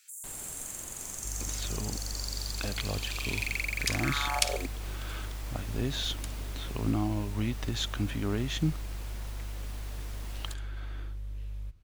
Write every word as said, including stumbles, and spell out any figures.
So add logical device like this. So now I'll read this configuration.